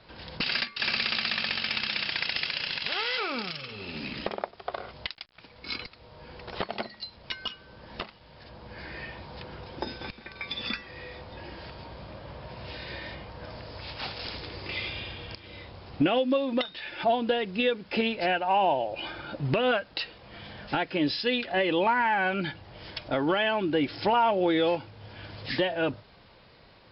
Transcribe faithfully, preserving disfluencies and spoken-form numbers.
No movement on that give key at all, but I can see a line around the flywheel that uh,